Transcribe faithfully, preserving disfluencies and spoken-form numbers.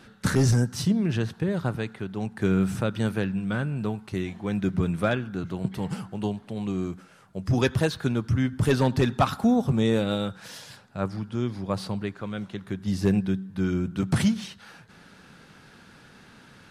très intime, j'espère, avec donc euh, Fabien Wellman donc, et Gwen de Bonnevalde, dont on, dont on, ne, on pourrait presque ne plus présenter le parcours, mais euh, à vous deux, vous rassemblez quand même quelques dizaines de, de, de prix.